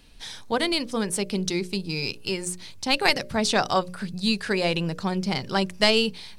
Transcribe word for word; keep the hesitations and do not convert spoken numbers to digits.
What an influencer can do for you is take away the pressure of cr- you creating the content. Like they